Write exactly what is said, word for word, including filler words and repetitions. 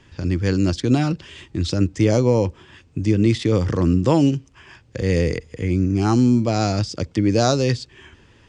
a nivel nacional. En Santiago, Dionisio Rondón. Eh, en ambas actividades